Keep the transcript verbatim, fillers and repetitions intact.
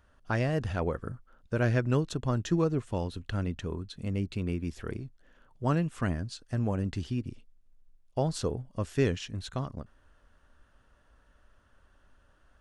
I add, however, that I have notes upon two other falls of tiny toads in eighteen eighty-three, one in France and one in Tahiti. Also, a fish in Scotland.